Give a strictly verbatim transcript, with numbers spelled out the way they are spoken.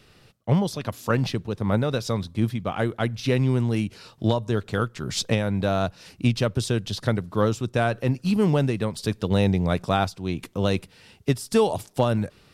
almost like a friendship with them. I know that sounds goofy, but I, I genuinely love their characters. And uh, each episode just kind of grows with that. And even when they don't stick the landing like last week, like it's still a fun